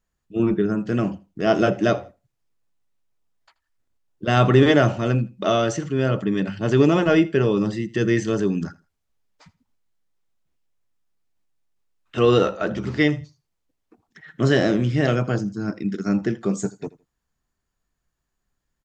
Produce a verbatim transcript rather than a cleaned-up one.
Muy interesante, no. La, la, la, la primera, a, la- a decir primera, la primera. La segunda me la vi, pero no sé si te dice la segunda. Pero ah, yo creo que, no sé, a mí en general me parece interesa- interesante el concepto.